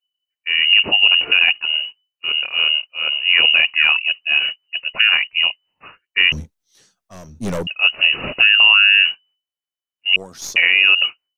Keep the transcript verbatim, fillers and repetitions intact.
一头的这个呃呃有在这样的这个太阳，um you know or so